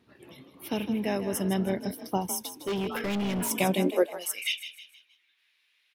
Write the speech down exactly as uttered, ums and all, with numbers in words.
Farenga was a member of Plast, the Ukrainian scouting organization.